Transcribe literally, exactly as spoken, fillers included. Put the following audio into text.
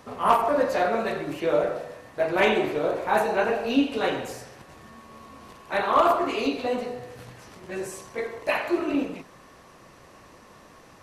After the Charanam that you heard, that line you heard has another eight lines. And after the eight lines, there is a spectacularly